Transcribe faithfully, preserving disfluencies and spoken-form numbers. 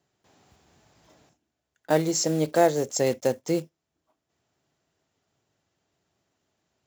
алиса мне кажется это ты